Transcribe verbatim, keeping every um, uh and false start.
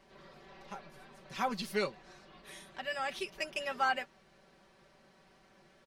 How, how would you feel? I don't know, I keep thinking about it.